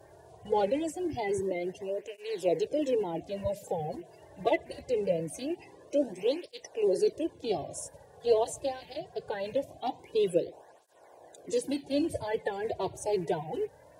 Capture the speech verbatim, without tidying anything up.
Modernism has meant not only radical remarking of form, but the tendency to bring it closer to chaos. Chaos क्या है? A kind of upheaval, जिसमें things are turned upside down